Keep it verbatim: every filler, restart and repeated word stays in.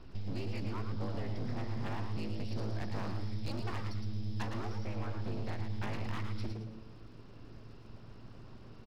We did not bother to have the officials at all. In fact, I must say one thing that I actually